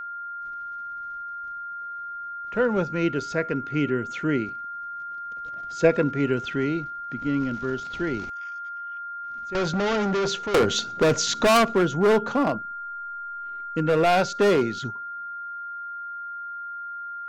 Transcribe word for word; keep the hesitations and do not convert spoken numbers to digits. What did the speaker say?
Turn with me to Second Peter three. Second Peter three, beginning in verse three. It says, knowing this first, that scoffers will come in the last days,